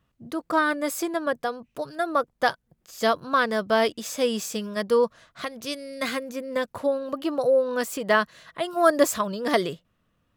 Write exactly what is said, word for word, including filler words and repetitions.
ꯗꯨꯀꯥꯟ ꯑꯁꯤꯅ ꯃꯇꯝ ꯄꯨꯝꯅꯃꯛꯇ ꯆꯞ ꯃꯥꯟꯅꯕ ꯏꯁꯩꯁꯤꯡ ꯑꯗꯨ ꯍꯟꯖꯤꯟ ꯍꯟꯖꯤꯟꯅ ꯈꯣꯡꯕꯒꯤ ꯃꯑꯣꯡ ꯑꯁꯤꯗ ꯑꯩꯉꯣꯟꯗ ꯁꯥꯎꯅꯤꯡꯍꯜꯂꯤ ꯫